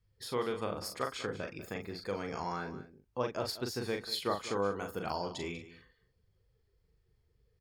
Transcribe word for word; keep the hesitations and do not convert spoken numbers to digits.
sort of a structure that you think is going on, like a specific structure or methodology